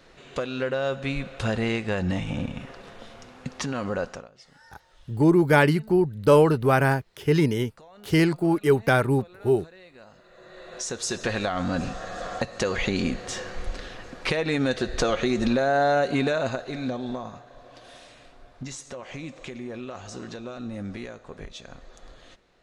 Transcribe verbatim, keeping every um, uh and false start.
पल्लड़ा भी भरेगा नहीं, इतना बड़ा तराजू। गोरुगाडीको दौडद्वारा खेलिने खेलको एउटा रूप हो। सबसे पहला अमल التوحيد كلمة التوحيد لا إله إلا الله, जिस तौहीद के लिए अल्लाह अज़्ज़ व जल्ल ने अंबिया को भेजा।